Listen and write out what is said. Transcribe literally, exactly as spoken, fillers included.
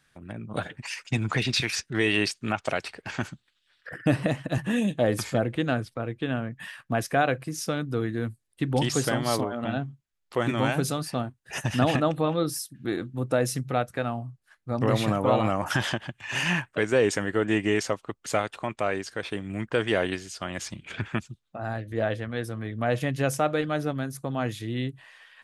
né? Não- Que nunca a gente veja isso na prática. É, espero que não, espero que não. Mas, cara, que sonho doido. Que bom Que que foi só sonho um sonho, maluco, né? né? Pois Que não bom que foi é? só um sonho. Não, não vamos eh, botar isso em prática, não. Vamos Vamos deixar não, pra vamos lá. não. Pois é isso, amigo. Eu liguei só porque eu precisava te contar isso, que eu achei muita viagem esse sonho assim. Ai, viagem mesmo, amigo. Mas a gente já sabe aí mais ou menos como agir.